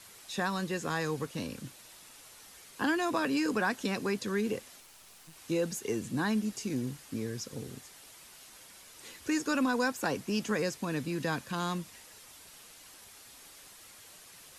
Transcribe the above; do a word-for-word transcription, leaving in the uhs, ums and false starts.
Challenges I Overcame. I don't know about you, but I can't wait to read it. Gibbs is ninety-two years old. Please go to my website, the dreas point of view dot com.